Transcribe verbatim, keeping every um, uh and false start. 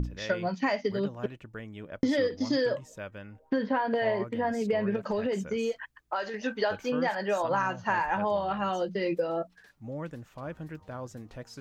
什么菜系都就是就是四川对四川那边，比如说口水鸡啊、呃，就就比较经典的这种辣菜，然后还有这个。